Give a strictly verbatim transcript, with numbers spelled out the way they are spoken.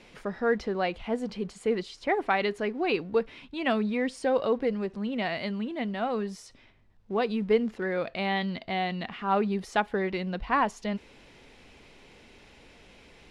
for her to like hesitate to say that she's terrified, it's like, wait, wh- you know, you're so open with Lena, and Lena knows what you've been through and and how you've suffered in the past. And